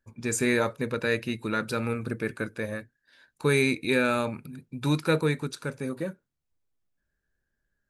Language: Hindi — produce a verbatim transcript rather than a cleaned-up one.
जैसे आपने बताया कि गुलाब जामुन प्रिपेयर करते हैं, कोई अ, दूध का कोई कुछ करते हो क्या?